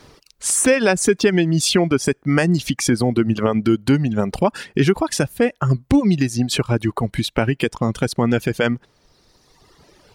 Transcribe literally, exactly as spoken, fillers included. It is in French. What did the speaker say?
C'est la septième émission de cette magnifique saison deux mille vingt-deux deux mille vingt-trois et je crois que ça fait un beau millésime sur Radio Campus Paris quatre-vingt-treize neuf F M.